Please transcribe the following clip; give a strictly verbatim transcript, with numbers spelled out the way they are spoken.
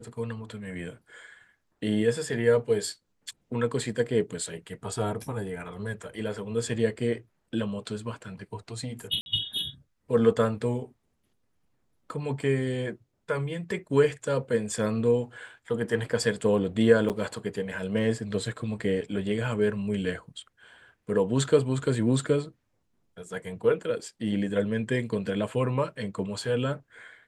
tocado una moto en mi vida. Y esa sería pues una cosita que pues hay que pasar para llegar a la meta. Y la segunda sería que la moto es bastante costosita. Por lo tanto, como que también te cuesta pensando lo que tienes que hacer todos los días, los gastos que tienes al mes, entonces como que lo llegas a ver muy lejos. Pero buscas, buscas y buscas hasta que encuentras. Y literalmente encontré la forma en cómo hacerla